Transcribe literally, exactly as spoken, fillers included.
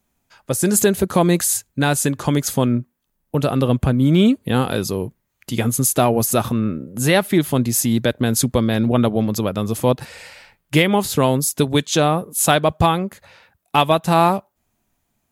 Was sind es denn für Comics? Na, es sind Comics von unter anderem Panini, ja, also die ganzen Star Wars Sachen, sehr viel von D C, Batman, Superman, Wonder Woman und so weiter und so fort. Game of Thrones, The Witcher, Cyberpunk, Avatar